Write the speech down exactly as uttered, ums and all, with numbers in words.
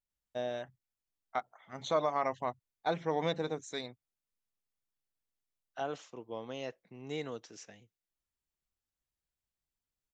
آه، ان شاء الله هعرفها. ألف وأربعمية وتلاتة وتسعين. ألف وأربعمية اتنين وتسعين.